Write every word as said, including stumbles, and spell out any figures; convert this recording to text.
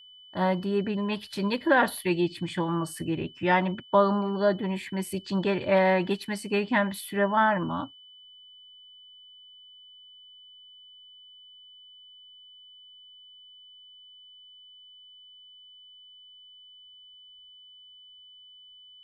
e, diyebilmek için ne kadar süre geçmiş olması gerekiyor? Yani bir bağımlılığa dönüşmesi için ge- e, geçmesi gereken bir süre var mı?